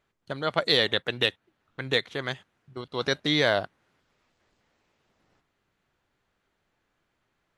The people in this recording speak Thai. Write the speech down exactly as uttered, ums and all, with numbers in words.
จำได้ว่าพระเอกเดี๋ยวเป็นเด็กเป็นเด็กใช่ไหมดูตัวเตี้ย